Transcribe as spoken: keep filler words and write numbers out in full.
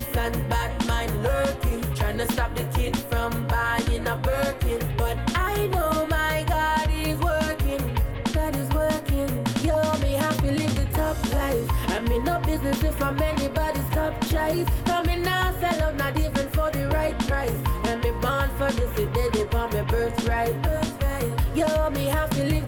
And bad mind lurking, trying to stop the kid from buying a Birkin. But I know my God is working, God is working. Yo, me happy live the top life. I'm in no business if I'm anybody's top choice. Coming now, sell out, not even for the right price. And me born for this, it did it on my birthright. Yo, me happy live